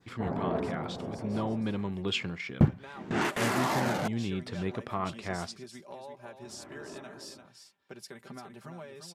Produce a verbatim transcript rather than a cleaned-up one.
from your podcast with no minimum listenership. Everything that you need to make a podcast. Because we all have His Spirit in us, but it's going to come out in different ways.